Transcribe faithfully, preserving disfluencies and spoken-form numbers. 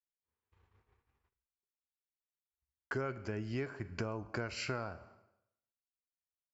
как доехать до алкаша